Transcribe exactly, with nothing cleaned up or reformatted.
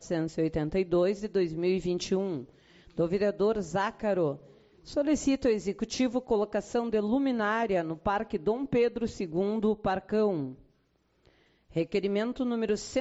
novecentos e oitenta e dois de dois mil e vinte e um, do vereador Zácaro. Solicito ao Executivo colocação de luminária no Parque Dom Pedro segundo, Parcão. Requerimento número